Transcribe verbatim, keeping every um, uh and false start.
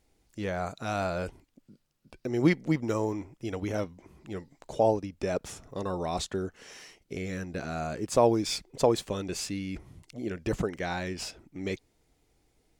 Yeah. Uh, I mean, we've, we've known, you know, we have, you know, quality depth on our roster, and uh, it's always, it's always fun to see, you know, different guys make